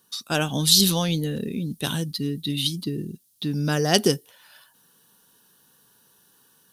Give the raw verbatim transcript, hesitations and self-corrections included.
Alors en vivant une, une période de de vie de de malade